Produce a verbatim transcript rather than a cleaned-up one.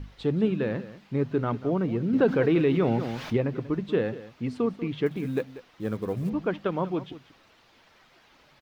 சென்னையில நேத்து நான் போன எந்த கடையிலையும் எனக்கு பிடிச்ச இசோ டி ஷர்ட் இல்ல. எனக்கு ரொம்ப கஷ்டமா போச்சு.